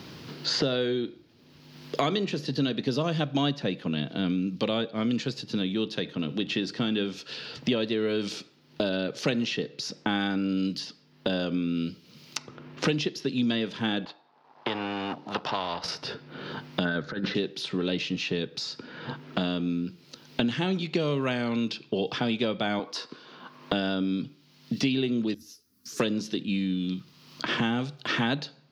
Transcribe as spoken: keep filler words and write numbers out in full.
So I'm interested to know, because I have my take on it, um, but I, I'm interested to know your take on it, which is kind of the idea of uh, friendships and um, friendships that you may have had in the past, uh, friendships, relationships, um, and how you go around or how you go about um, dealing with friends that you have had